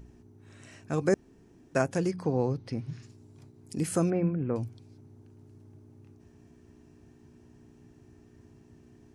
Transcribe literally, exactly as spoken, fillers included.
הרבה ידעת לקרוא אותי, לפעמים לא.